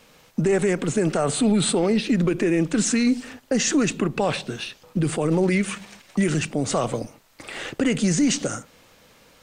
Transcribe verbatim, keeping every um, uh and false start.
Devem apresentar soluções e debater entre si as suas propostas, de forma livre e responsável. Para que exista